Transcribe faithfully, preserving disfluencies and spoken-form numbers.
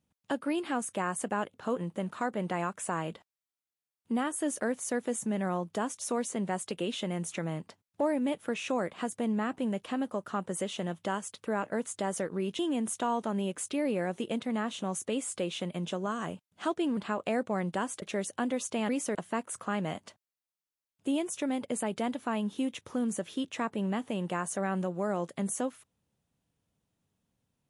A greenhouse gas about potent than carbon dioxide. NASA's Earth Surface Mineral Dust Source Investigation Instrument, or EMIT for short, has been mapping the chemical composition of dust throughout Earth's desert region, installed on the exterior of the International Space Station in July, helping how airborne dust detectors understand research affects climate. The instrument is identifying huge plumes of heat-trapping methane gas around the world and so